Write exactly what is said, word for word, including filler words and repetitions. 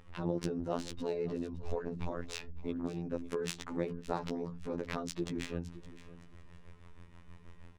Hamilton thus played an important part in winning the first great battle for the Constitution.